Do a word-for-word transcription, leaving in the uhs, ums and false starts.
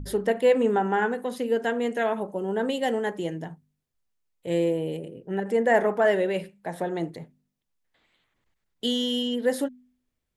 resulta que mi mamá me consiguió también trabajo con una amiga en una tienda, eh, una tienda de ropa de bebés, casualmente. Y resulta